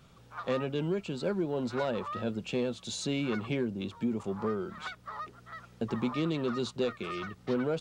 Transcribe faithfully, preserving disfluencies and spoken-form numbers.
And it enriches everyone's life to have the chance to see and hear these beautiful birds. At the beginning of this decade, when